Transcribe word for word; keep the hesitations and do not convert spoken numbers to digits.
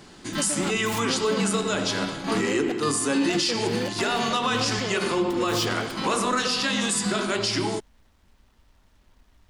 С нею вышла незадача, это залечу. Я на Вачу ехал плача, возвращаюсь хохочу.